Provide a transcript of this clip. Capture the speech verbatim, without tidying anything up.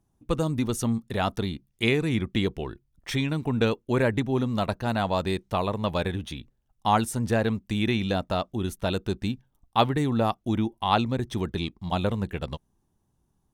മുപ്പതാം ദിവസം രാത്രി ഏറെ ഇരുട്ടിയപ്പോൾ ക്ഷീണംകൊണ്ട് ഒരടിപോലും നടക്കാനാവാതെ തളർന്ന വരരുചി ആൾസഞ്ചാരം തീരെയില്ലാത്ത ഒരു സ്ഥലത്തെത്തി അവിടെയുള്ള ഒരു ആൽമരച്ചുവട്ടിൽ മലർന്നു കിടന്നു